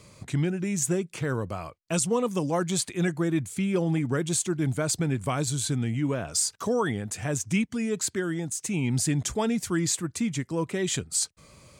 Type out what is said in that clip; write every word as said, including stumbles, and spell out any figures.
communities they care about. As one of the largest integrated fee-only registered investment advisors in the U S, Corient has deeply experienced teams in twenty-three strategic locations.